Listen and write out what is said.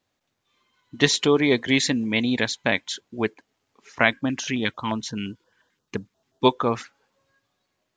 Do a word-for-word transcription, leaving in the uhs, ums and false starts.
This story agrees in many respects with fragmentary accounts in the Book of